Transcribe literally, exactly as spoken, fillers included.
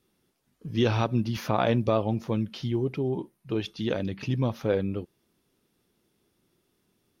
Wir haben die Vereinbarung von Kyoto, durch die eine Klimaveränderung